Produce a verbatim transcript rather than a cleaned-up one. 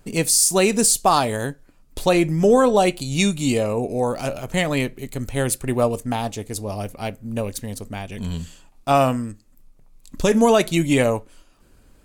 if Slay the Spire played more like Yu-Gi-Oh, or uh, apparently it, it compares pretty well with Magic as well. I've, I've no experience with Magic. Mm-hmm. Um, played more like Yu-Gi-Oh,